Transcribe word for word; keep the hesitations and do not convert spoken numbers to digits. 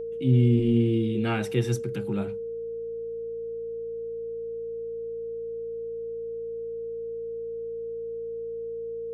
Y nada, es que es espectacular.